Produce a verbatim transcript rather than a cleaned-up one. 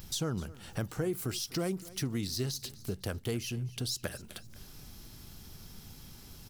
discernment, and pray for strength to resist the temptation to spend.